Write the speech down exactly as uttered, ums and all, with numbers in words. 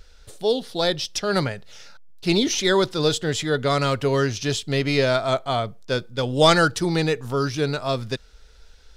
full-fledged tournament. Can you share with the listeners here at Gone Outdoors just maybe a, a, a the the one or two minute version of the